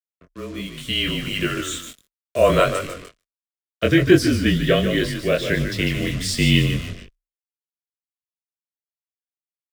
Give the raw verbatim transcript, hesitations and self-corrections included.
really key leaders on that team. I think this is the youngest Western team we've seen